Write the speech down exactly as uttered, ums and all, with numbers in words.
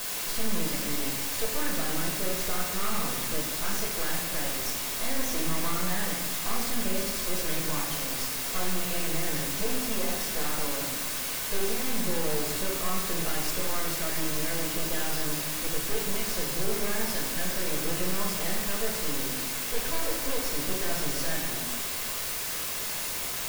Some music music, supported by my clothes dot com, with classic black threads, fantasy home automatic, Austin-based Swiss made watches. Find the internet at K T X dot org. The Wearing Boys took Austin by storm starting in the early two thousands with a big mix of bluegrass and country originals and cover tunes. They called it quits in two thousand seven.